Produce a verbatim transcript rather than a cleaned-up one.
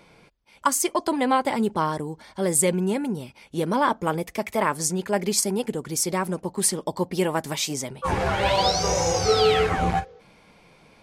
Asi o tom nemáte ani páru, ale Země mě je malá planetka, která vznikla, když se někdo kdysi dávno pokusil okopírovat vaší Zemi.